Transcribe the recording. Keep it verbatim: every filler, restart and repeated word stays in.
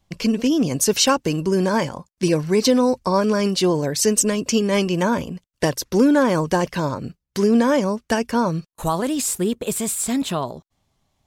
Convenience of shopping Blue Nile, the original online jeweler since nineteen ninety-nine. That's Blue Nile dot com. Blue Nile dot com. Quality sleep is essential.